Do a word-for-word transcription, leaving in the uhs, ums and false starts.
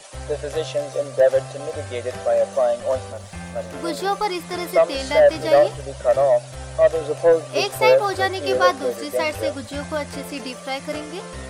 The physicians endeavored to mitigate it by applying ointment. बुशियों पर इस तरह से तेल डालते जाइए। एक साइड हो जाने के बाद दूसरी साइड से गुजियों को अच्छे से डीप फ्राई करेंगे।